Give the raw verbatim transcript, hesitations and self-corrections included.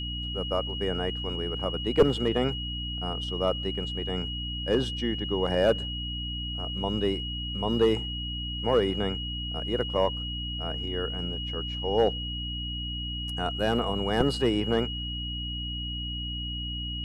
that that would be a night when we would have a deacons meeting. Uh, so that deacons meeting is due to go ahead uh, Monday, Monday, tomorrow evening, uh, eight o'clock uh, here in the church hall. Uh, then on Wednesday evening,